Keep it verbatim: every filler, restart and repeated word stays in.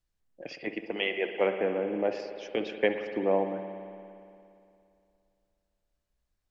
Acho que aqui também iria de Paraquedas, mas escolhes ficar em Portugal, né?